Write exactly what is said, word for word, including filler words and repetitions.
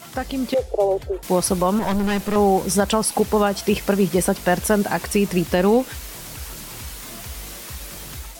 takým tiež spôsobom. On najprv začal skupovať tých prvých desať percent akcií Twitteru.